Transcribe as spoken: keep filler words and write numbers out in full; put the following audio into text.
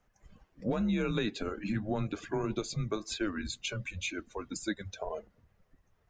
One year later, he won the Florida Sunbelt Series championship for the second time.